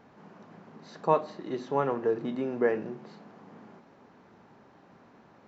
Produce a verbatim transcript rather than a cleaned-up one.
Scott's is one of the leading brands